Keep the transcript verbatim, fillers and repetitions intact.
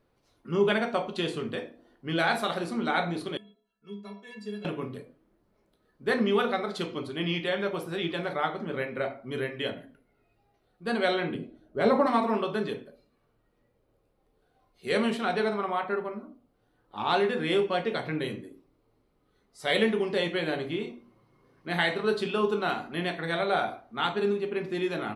నువ్వు కనుక తప్పు చేస్తుంటే మీ లాయర్ సలహా తీసుకుని మీ లాయర్ తీసుకుని నువ్వు తప్పు ఏం చేయలేదు అనుకుంటే దెన్ మీ వాళ్ళకి అందరూ చెప్పొచ్చు, నేను ఈ టైం దాకా వస్తే ఈ టైం దాకా రాకపోతే మీరు రండి రా మీరు రండి అన్నట్టు. దెన్ వెళ్ళండి, వెళ్ళకుండా మాత్రం ఉండొద్దని చెప్పారు. హేమ విషయం అదే కదా మనం మాట్లాడుకున్నాం. ఆల్రెడీ రేవ్ పార్టీకి అటెండ్ అయింది, సైలెంట్గా ఉంటే అయిపోయేదానికి నేను హైదరాబాద్లో చిల్ అవుతున్నా, నేను ఎక్కడికి వెళ్ళాలా, నా పేరు ఎందుకు చెప్పినట్టు తెలియదన్నా